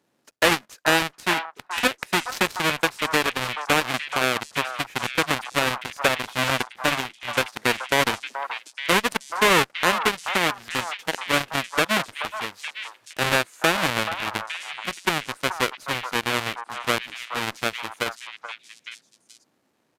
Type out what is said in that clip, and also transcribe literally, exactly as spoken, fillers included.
eight. Um, to Texas citizen investigator in the indictment trial, the prosecution, the government's plan to establish an independent investigative body able to probe ongoing charges against top-ranking government officials and their family members even. Let's bring Professor Sunset in at the graduate school of International Affairs.